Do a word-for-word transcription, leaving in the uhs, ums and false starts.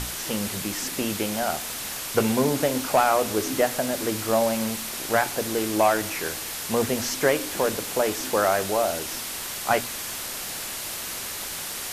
seemed to be speeding up. The moving cloud was definitely growing rapidly larger, moving straight toward the place where I was. I